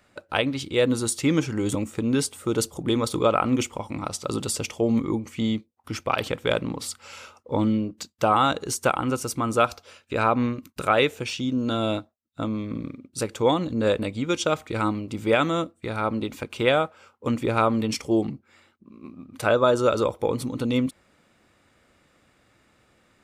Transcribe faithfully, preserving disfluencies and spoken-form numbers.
eigentlich eher eine systemische Lösung findest für das Problem, was du gerade angesprochen hast. Also, dass der Strom irgendwie gespeichert werden muss. Und da ist der Ansatz, dass man sagt, wir haben drei verschiedene ähm, Sektoren in der Energiewirtschaft. Wir haben die Wärme, wir haben den Verkehr und wir haben den Strom. Teilweise, also auch bei uns im Unternehmen,